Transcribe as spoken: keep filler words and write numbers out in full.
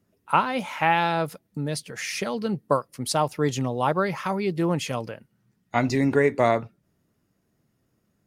I have Mister Sheldon Burke from South Regional Library. How are you doing, Sheldon? I'm doing great, Bob.